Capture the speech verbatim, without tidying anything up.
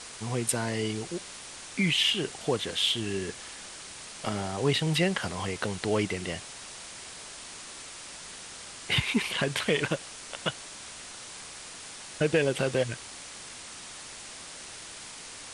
会在浴室或者是呃卫生间可能会更多一点点。猜对了，猜对了，猜对了。